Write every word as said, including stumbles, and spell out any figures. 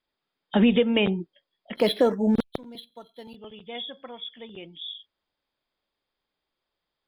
Evidentment, aquest argument només pot tenir validesa per als creients.